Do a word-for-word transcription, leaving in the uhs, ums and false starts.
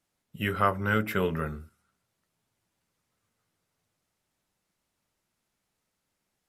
You have no children.